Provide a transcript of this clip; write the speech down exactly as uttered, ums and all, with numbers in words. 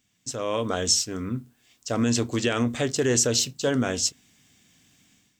말씀 잠언서 구 장 팔 절에서 십 절 말씀